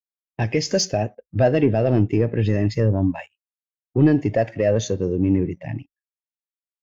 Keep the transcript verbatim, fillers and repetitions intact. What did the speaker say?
Aquest estat va derivar de l'antiga Presidència de Bombai, una entitat creada sota domini britànic.